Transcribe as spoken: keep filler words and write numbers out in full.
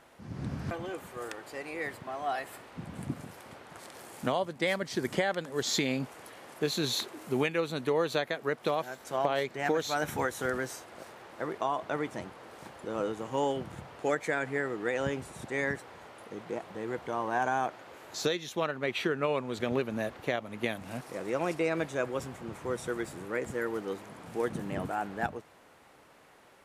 I lived for ten years of my life. And all the damage to the cabin that we're seeing, this is the windows and the doors that got ripped off. That's all by damaged force. by the Forest Service. Every, all, everything. There's a whole porch out here with railings, stairs. They, they ripped all that out. So they just wanted to make sure no one was going to live in that cabin again, huh? Yeah, the only damage that wasn't from the Forest Service is right there where those boards are nailed on. And that was